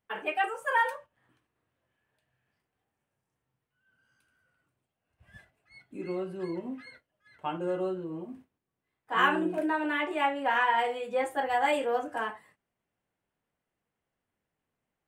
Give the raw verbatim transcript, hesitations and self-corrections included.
अर्धे का दुसरा आलो ఈ రోజు పండుగ రోజు కావని పున్నమ నాటి అవి అవి చేస్తారు కదా ఈ రోజు